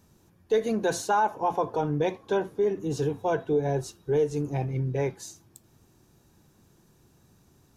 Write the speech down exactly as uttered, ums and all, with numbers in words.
Taking the shaft of a convector field is referred to as raising an index.